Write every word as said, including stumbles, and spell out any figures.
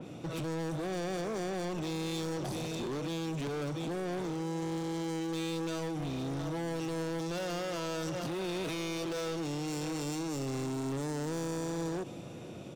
ليخرجكم من الظلمات إلى النور